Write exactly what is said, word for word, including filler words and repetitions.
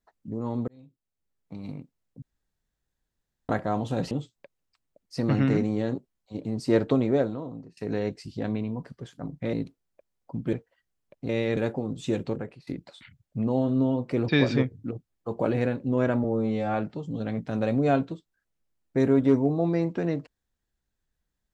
de un hombre, eh, para acá vamos a decirnos, se mantenía en, en cierto nivel, ¿no? Donde se le exigía mínimo que pues la mujer cumplir, eh, era con ciertos requisitos. No, no, que los, sí, cuales, sí. Los, los cuales eran, no eran muy altos, no eran estándares muy altos, pero llegó un momento en el